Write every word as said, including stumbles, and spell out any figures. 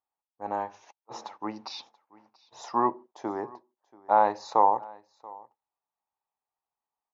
When I first reached through to it, I thought,